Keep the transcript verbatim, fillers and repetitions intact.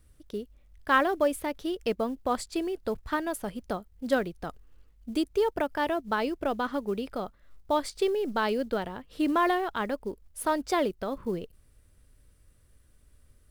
କି କାଳବୈଶାଖୀ ଏବଂ ପଶ୍ଚିମୀ ତୋଫାନ ସହିତ ଜଡ଼ିତ । ଦ୍ୱିତୀୟ ପ୍ରକାର ବାୟୁ ପ୍ରବାହଗୁଡ଼ିକ ପଶ୍ଚିମୀ ବାୟୁ ଦ୍ୱାରା ହିମାଳୟ ଆଡ଼କୁ ସଞ୍ଚାଳିତ ହୁଏ ।